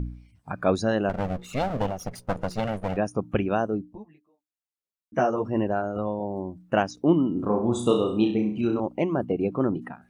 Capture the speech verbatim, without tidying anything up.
A causa de la reducción de las exportaciones del gasto privado y público, dado generado tras un robusto dos mil veintiuno en materia económica.